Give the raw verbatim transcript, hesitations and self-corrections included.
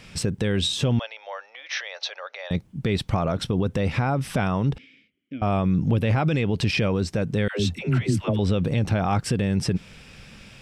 is that there's so many more nutrients in organic-based products, but what they have found, um, what they have been able to show is that there's increased levels of antioxidants and